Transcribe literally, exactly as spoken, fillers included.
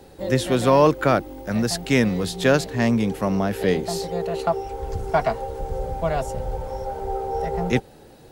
This was all cut and the skin was just hanging from my face. It